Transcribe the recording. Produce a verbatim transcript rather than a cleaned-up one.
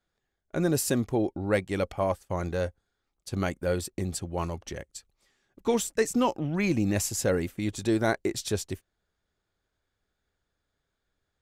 and then a simple regular pathfinder to make those into one object. Of course, it's not really necessary for you to do that. It's just if